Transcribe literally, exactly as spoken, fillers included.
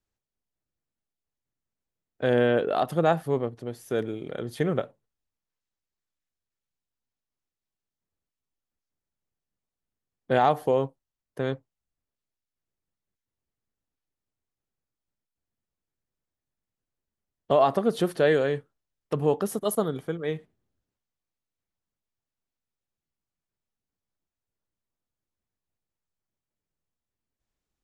آه، اعتقد عارف روبرت، بس ال- الباتشينو لا. آه، عارفه اه. تمام. اه اعتقد شفته، ايوه ايوه. طب هو قصة اصلا الفيلم ايه؟